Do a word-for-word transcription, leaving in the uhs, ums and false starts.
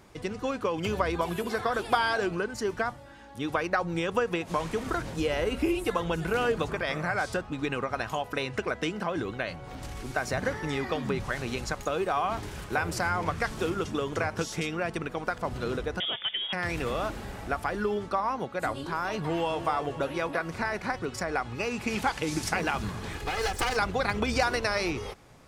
Chính cuối cùng như vậy bọn chúng sẽ có được ba đường lính siêu cấp. Như vậy đồng nghĩa với việc bọn chúng rất dễ khiến cho bọn mình rơi vào cái trạng thái là set beginner ra hop lane, tức là tiến thối lượng đàn. Chúng ta sẽ rất nhiều công việc khoảng thời gian sắp tới đó. Làm sao mà cắt cử lực lượng ra, thực hiện ra cho mình công tác phòng ngự là cái thứ hai nữa là phải luôn có một cái động thái hùa vào một đợt giao tranh, khai thác được sai lầm ngay khi phát hiện được sai lầm. Vậy là sai lầm của thằng Bizan đây này.